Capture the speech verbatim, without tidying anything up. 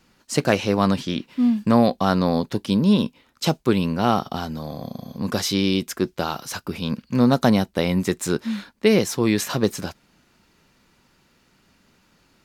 世界平和の日の、うん、あの時にチャップリンがあの昔作った作品の中にあった演説で、うん、そういう差別だった